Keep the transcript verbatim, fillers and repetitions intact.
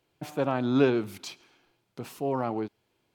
life that I lived before I was